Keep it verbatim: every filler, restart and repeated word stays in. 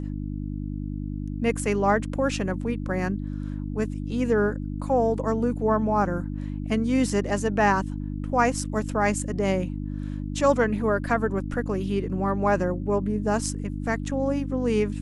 Mix a large portion of wheat bran with either cold or lukewarm water and use it as a bath twice or thrice a day. Children who are covered with prickly heat in warm weather will be thus effectually relieved